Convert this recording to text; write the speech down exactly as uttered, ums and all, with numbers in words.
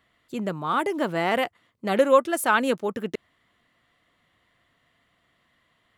இந்த மாடுங்க வேற நடு ரோட்ல சாணிய போட்டுக்கிட்டு.